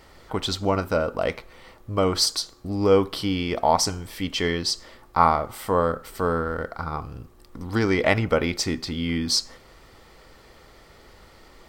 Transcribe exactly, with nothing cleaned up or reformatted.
which is one of the like most low-key awesome features uh, for for um, really anybody to, to use.